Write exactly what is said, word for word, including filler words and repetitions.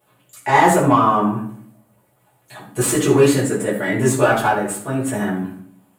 as a mom, the situations are different. And this is what I try to explain to him.